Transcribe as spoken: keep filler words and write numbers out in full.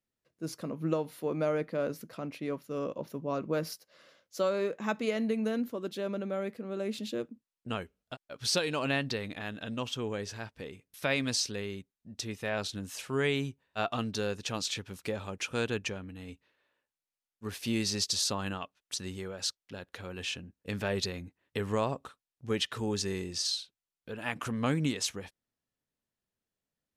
this kind of love for America as the country of the of the Wild West. So happy ending then for the German-American relationship? No, uh, certainly not an ending, and, and not always happy. Famously, in two thousand three, uh, under the chancellorship of Gerhard Schröder, Germany refuses to sign up to the U S-led coalition invading Iraq, which causes an acrimonious rift